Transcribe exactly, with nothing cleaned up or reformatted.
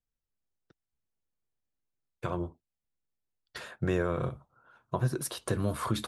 carrément. Mais euh, en fait, ce qui est tellement frustrant,